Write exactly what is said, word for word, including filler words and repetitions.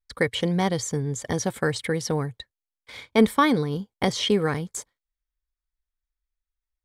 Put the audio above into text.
prescription medicines as a first resort. And finally, as she writes,